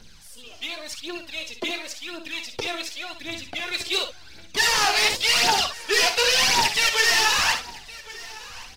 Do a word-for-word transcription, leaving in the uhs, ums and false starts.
Первый скилл и третий, первый скилл и третий, первый скилл и третий, первый скилл. Первый скилл и третий, блядь!